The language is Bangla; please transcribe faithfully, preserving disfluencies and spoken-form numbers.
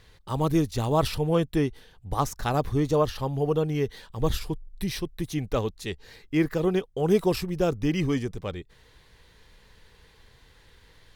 আমাদের যাওয়ার সময়তে বাস খারাপ হয়ে যাওয়ার সম্ভাবনা নিয়ে আমার সত্যি সত্যি চিন্তা হচ্ছে। এর কারণে অনেক অসুবিধা আর দেরি হয়ে যেতে পারে।